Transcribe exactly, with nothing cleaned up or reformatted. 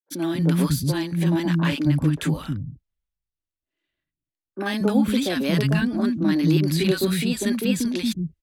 neuen Bewusstsein für meine eigene Kultur. Mein beruflicher Werdegang und meine Lebensphilosophie sind wesentlich